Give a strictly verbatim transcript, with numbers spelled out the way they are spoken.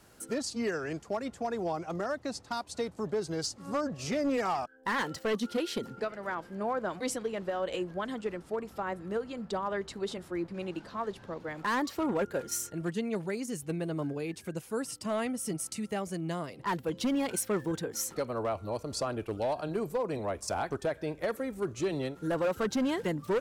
This year, in twenty twenty-one, America's top state for business, Virginia. And for education. Governor Ralph Northam recently unveiled a one hundred forty-five million dollars tuition-free community college program. And for workers. And Virginia raises the minimum wage for the first time since two thousand nine. And Virginia is for voters. Governor Ralph Northam signed into law a new Voting Rights Act protecting every Virginian. Lover of Virginia? Then vote